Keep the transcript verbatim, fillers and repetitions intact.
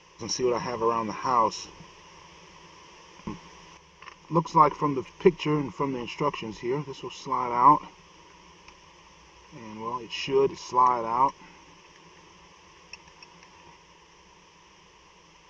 and see what I have around the house. Looks like from the picture and from the instructions here, this will slide out, and well, it should slide out.